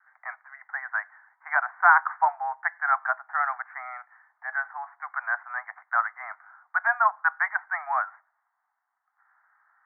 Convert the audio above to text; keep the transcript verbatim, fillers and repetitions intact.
in three plays. Like, he got a sack, fumble, picked it up, got the turnover chain, did his whole stupidness, and then get kicked out of the game. But then the, the biggest thing was,